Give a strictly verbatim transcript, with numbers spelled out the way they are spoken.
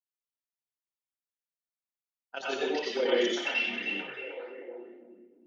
As they walked away,